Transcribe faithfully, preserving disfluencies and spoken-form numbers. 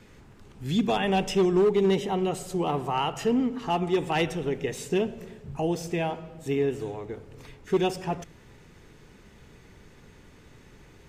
Wie bei einer Theologin nicht anders zu erwarten, haben wir weitere Gäste aus der Seelsorge. Für das Katholische